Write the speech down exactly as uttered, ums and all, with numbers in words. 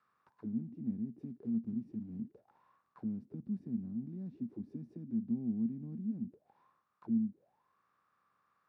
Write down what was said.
că în tinerețe călătorise mult, că stătuse în Anglia și fusese de două ori în Orient, când